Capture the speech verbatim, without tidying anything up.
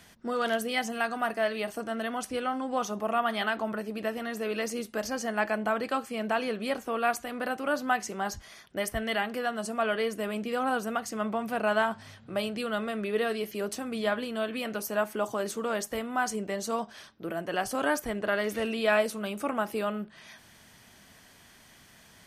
Muy buenos días. En la comarca del Bierzo tendremos cielo nuboso por la mañana con precipitaciones débiles y dispersas en la Cantábrica Occidental y el Bierzo. Las temperaturas máximas descenderán quedándose en valores de veintidós grados de máxima en Ponferrada, veintiuno en Bembibre, dieciocho en Villablino. El viento será flojo del suroeste, más intenso durante las horas centrales del día. Es una información